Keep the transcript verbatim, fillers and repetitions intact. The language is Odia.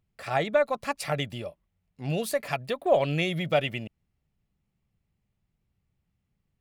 ଖାଇବା କଥା ଛାଡ଼ିଦିଅ, ମୁଁ ସେ ଖାଦ୍ୟକୁ ଅନେଇ ବି ପାରିବିନି।